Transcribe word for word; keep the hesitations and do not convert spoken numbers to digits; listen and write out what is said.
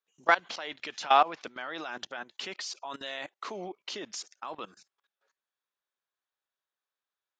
Brad played guitar with the Maryland band Kix on their "Cool Kids" album.